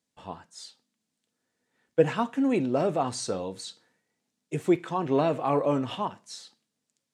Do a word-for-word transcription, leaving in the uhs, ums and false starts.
hearts. But how can we love ourselves if we can't love our own hearts?